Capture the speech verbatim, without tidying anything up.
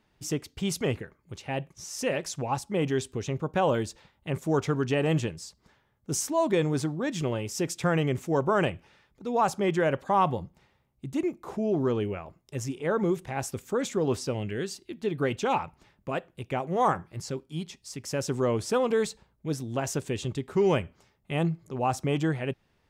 six Peacemaker, which had six Wasp Majors pushing propellers and four turbojet engines. The slogan was originally six turning and four burning, but the Wasp Major had a problem. It didn't cool really well. As the air moved past the first row of cylinders, it did a great job, but it got warm, and so each successive row of cylinders was less efficient at cooling, and the Wasp Major had a